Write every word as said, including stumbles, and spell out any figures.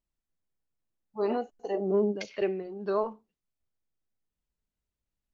Bueno, tremendo, tremendo.